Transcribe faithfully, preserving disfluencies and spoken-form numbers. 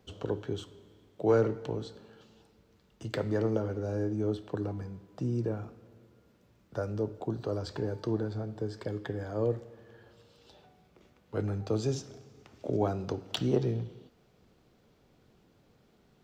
sus propios cuerpos y cambiaron la verdad de Dios por la mentira, dando culto a las criaturas antes que al Creador. Bueno, entonces, cuando quieren